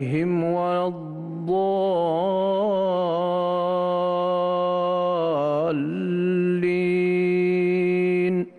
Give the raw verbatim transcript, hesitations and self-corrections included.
هم ولا الضالين